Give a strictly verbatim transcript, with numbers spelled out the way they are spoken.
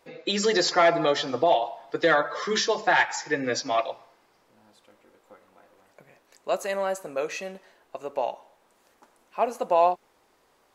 easily describe the motion of the ball, but there are crucial facts hidden in this model. Okay, let's analyze the motion of the ball. How does the ball